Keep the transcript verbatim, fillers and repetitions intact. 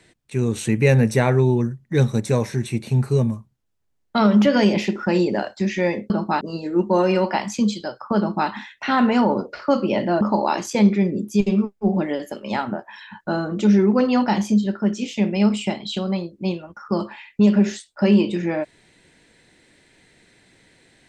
就随便的加入任何教室去听课吗？嗯，这个也是可以的。就是的话，你如果有感兴趣的课的话，它没有特别的口啊限制你进入或者怎么样的。嗯，就是如果你有感兴趣的课，即使没有选修那那门课，你也可以可以就是